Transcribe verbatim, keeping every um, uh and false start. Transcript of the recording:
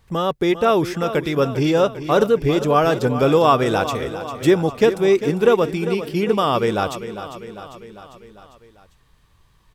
માં પેટા ઉષ્ણકટિબંધીય અર્ધ ભેજવાળા જંગલો આવેલા છે, જે મુખ્યત્વે ઇન્દ્રવતીની ખીણમાં આવેલા છે.